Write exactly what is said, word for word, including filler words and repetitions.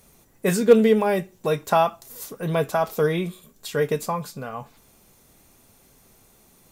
Is it going to be my like top in my top three Stray Kids songs? No.